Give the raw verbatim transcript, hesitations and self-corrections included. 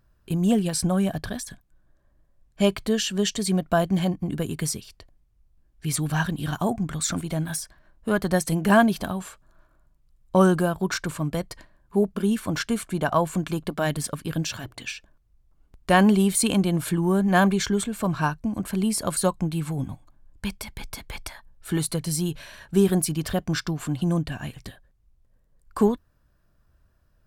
Emilias neue Adresse. Hektisch wischte sie mit beiden Händen über ihr Gesicht. Wieso waren ihre Augen bloß schon wieder nass? Hörte das denn gar nicht auf? Olga rutschte vom Bett, hob Brief und Stift wieder auf und legte beides auf ihren Schreibtisch. Dann lief sie in den Flur, nahm die Schlüssel vom Haken und verließ auf Socken die Wohnung. »Bitte, bitte, bitte«, flüsterte sie, während sie die Treppenstufen hinuntereilte. Kurt